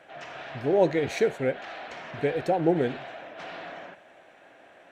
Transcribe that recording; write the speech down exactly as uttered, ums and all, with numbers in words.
We're all getting shit for it, but at that moment,